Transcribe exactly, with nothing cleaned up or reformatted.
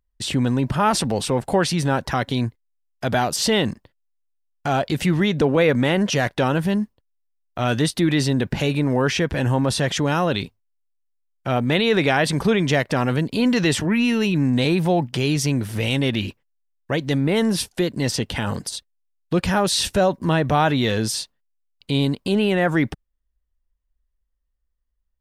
is humanly possible. So, of course, he's not talking about sin. Uh, if you read The Way of Men, Jack Donovan, uh, this dude is into pagan worship and homosexuality. Uh, many of the guys, including Jack Donovan, into this really navel-gazing vanity, right? The men's fitness accounts. Look how svelte my body is in any and every